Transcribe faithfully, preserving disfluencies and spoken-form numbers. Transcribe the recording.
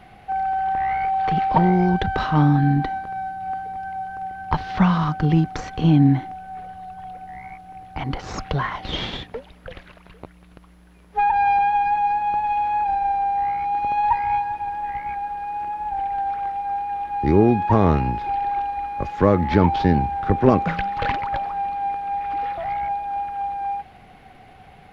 The old pond. A frog leaps in, and a splash. The old pond. A frog jumps in. Kerplunk.